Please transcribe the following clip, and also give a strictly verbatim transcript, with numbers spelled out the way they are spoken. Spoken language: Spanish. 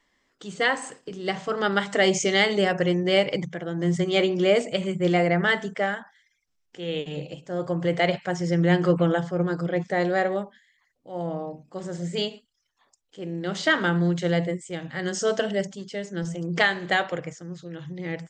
Quizás la forma más tradicional de aprender, eh, perdón, de enseñar inglés es desde la gramática, que es todo completar espacios en blanco con la forma correcta del verbo, o cosas así, que no llama mucho la atención. A nosotros los teachers nos encanta porque somos unos nerds